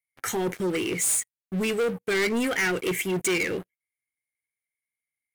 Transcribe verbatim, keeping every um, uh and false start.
Call police. We will burn you out if you do.